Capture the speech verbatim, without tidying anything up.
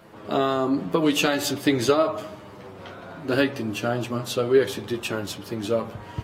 Um, but we changed some things up. The heat didn't change much, so we actually did change some things up.